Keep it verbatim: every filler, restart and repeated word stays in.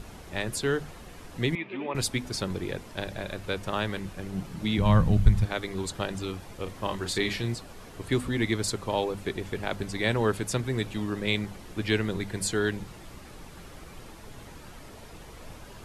answer, maybe you do want to speak to somebody at, at, at that time, and, and we are open to having those kinds of, of conversations. So feel free to give us a call if it, if it happens again, or if it's something that you remain legitimately concerned